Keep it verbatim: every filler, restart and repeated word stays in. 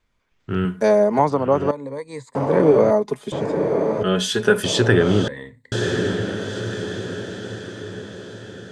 امم. آه معظم الوقت بقى اللي باجي اسكندريه بيبقى على طول في الشتاء. الشتاء، في الشتاء جميلة يعني.